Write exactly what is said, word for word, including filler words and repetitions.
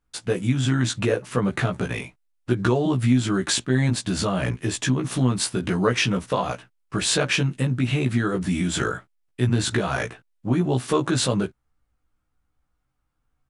that users get from a company. The goal of user experience design is to influence the direction of thought, perception, and behavior of the user. In this guide, we will focus on the